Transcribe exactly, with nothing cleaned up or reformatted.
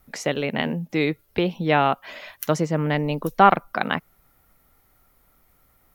merkityksellinen tyyppi ja tosi semmoinen niin kuin tarkkana.